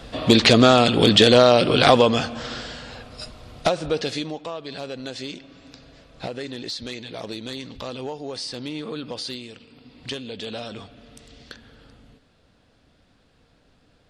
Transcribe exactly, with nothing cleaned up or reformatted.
بالكمال والجلال والعظمة، أثبت في مقابل هذا النفي هذين الاسمين العظيمين، قال وهو السميع البصير جل جلاله.